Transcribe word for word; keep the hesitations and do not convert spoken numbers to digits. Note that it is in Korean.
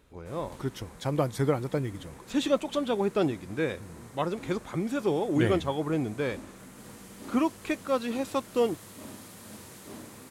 거예요. 그렇죠. 잠도 안, 제대로 안 잤다는 얘기죠. 세 시간 쪽잠 자고 했다는 얘기인데 음. 말하자면 계속 밤새서 오 일간 네. 작업을 했는데 그렇게까지 했었던